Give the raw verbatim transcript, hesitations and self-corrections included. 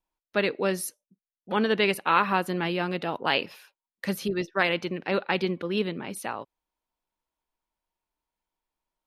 but it was one of the biggest ahas in my young adult life, because he was right. I didn't, I, I didn't believe in myself.